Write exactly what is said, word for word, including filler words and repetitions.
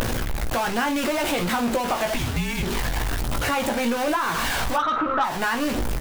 ก่อนหน้านี้ก็ยังเห็นทำตัวปกติดีใครจะไปรู้ล่ะว่าเขาคือแบบนั้น